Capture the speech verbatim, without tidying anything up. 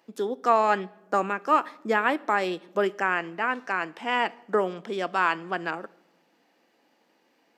จุกรต่อมาก็ย้ายไปบริการด้านการแพทย์โรงพยาบาลวรรณ